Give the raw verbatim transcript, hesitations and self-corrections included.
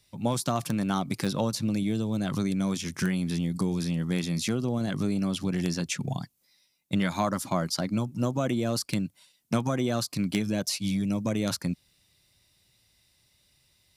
Most often than not, because ultimately you're the one that really knows your dreams and your goals and your visions. You're the one that really knows what it is that you want in your heart of hearts. Like no, nobody else can, nobody else can give that to you. Nobody else can.